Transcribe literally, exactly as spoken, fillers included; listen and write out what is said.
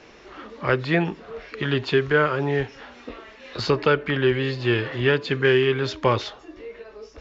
один или тебя они затопили везде, я тебя еле спас